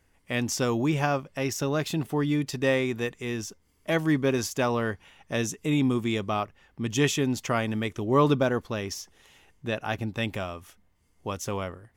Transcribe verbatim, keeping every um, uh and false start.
And so we have a selection for you today that is every bit as stellar as any movie about magicians trying to make the world a better place that I can think of whatsoever.